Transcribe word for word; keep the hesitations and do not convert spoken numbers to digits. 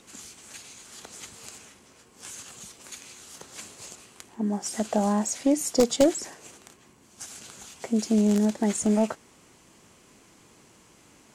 Almost at the last few stitches. Continuing with my single